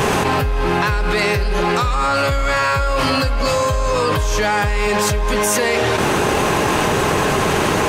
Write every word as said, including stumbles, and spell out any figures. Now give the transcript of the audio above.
I've been all around the globe trying to protect